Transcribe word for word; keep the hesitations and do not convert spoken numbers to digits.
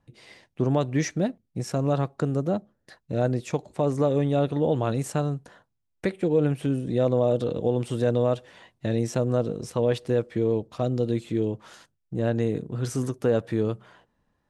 duruma düşme. İnsanlar hakkında da yani çok fazla ön yargılı olma. Hani insanın pek çok ölümsüz yanı var, olumsuz yanı var. Yani insanlar savaşta yapıyor, kan da döküyor. Yani hırsızlık da yapıyor.